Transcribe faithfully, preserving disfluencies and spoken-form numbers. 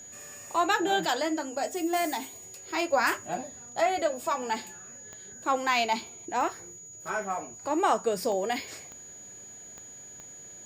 Ôi bác đưa cả lên tầng vệ sinh lên này. Hay quá. Đây được phòng này. Phòng này này. Đó. Hai phòng. Có mở cửa sổ này.